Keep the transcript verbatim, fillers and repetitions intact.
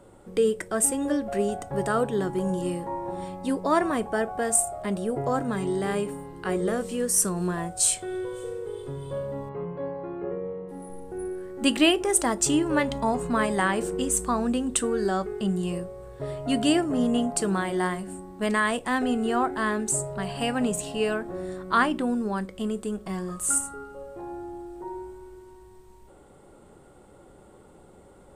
take a single breath without loving you. You are my purpose and you are my life. I love you so much. The greatest achievement of my life is finding true love in you. You give meaning to my life. When I am in your arms, my heaven is here. I don't want anything else.